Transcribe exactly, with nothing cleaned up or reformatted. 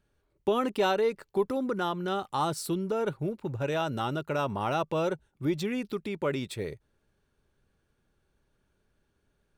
પણ ક્યારેક કુટુંબ નામના આ સુંદર હૂંફભર્યા નાનકડા માળા પર, વીજળી તૂટી પડી છે.